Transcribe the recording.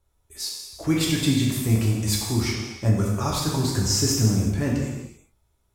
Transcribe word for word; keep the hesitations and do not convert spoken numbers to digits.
Quick strategic thinking is crucial, and with obstacles consistently impending,